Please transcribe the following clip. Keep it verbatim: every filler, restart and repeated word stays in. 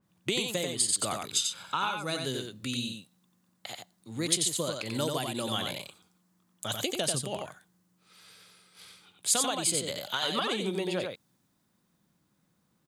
Being famous is garbage. I'd rather be rich as fuck and nobody know my name. I think that's a bar. Somebody said that. It might have even been Drake.